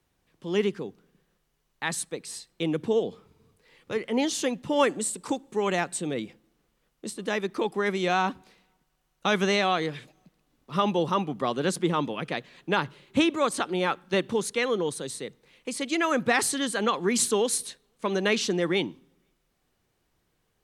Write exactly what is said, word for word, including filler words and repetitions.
political aspects in Nepal. But an interesting point Mister Cook brought out to me. Mister David Cook, wherever you are, over there, oh, humble, humble brother, just be humble. Okay, no, he brought something out that Paul Scanlon also said. He said, you know, ambassadors are not resourced from the nation they're in.